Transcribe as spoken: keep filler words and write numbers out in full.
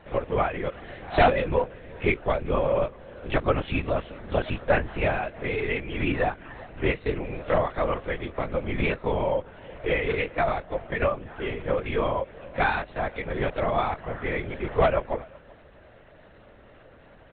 portuario. Sabemos que cuando yo conocí dos, dos instancias de, de mi vida de ser un trabajador feliz, cuando mi viejo eh, estaba con Perón, que no dio casa, que no dio trabajo, que dignificó a los